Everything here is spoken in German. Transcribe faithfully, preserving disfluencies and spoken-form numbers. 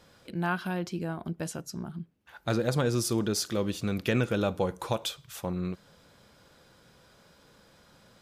nachhaltiger und besser zu machen? Also erstmal ist es so, dass, glaube ich, ein genereller Boykott von